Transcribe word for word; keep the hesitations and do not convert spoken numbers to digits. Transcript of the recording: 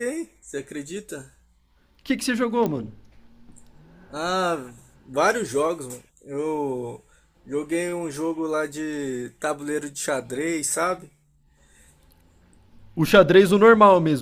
Hein? Você acredita? O que que você jogou, mano? Ah, vários jogos, mano. Eu joguei um jogo lá de tabuleiro de xadrez, sabe? O xadrez o normal mesmo.